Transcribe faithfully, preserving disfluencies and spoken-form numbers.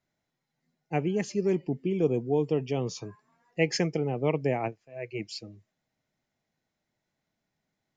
Había sido el pupilo de Walter Johnson, ex entrenador de Althea Gibson.